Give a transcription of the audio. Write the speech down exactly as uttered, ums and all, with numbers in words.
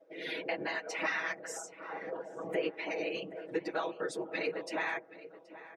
And that tax, they pay, the developers will pay the tax